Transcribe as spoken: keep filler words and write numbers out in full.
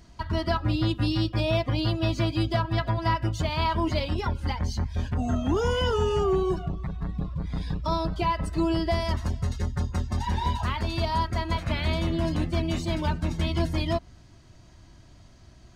peu dormi, vite déprimé, j'ai dû dormir dans la gouttière où j'ai eu un flash. Ouh, en quatre cool d'air. Allez hop, un matin, une louloute est venue chez moi pour pédosser l'eau.